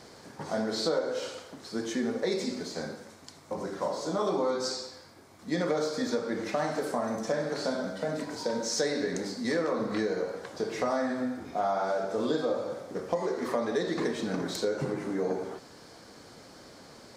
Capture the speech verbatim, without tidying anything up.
and research to the tune of eighty percent of the costs. In other words, universities have been trying to find ten percent and twenty percent savings year on year to try and uh, deliver the publicly funded education and research which we all